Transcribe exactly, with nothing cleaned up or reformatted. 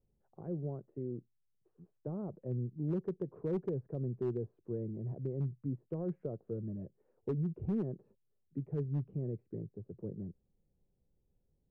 I want to stop and look at the crocus coming through this spring and, have, and be starstruck for a minute. Well, you can't because you can't experience disappointment.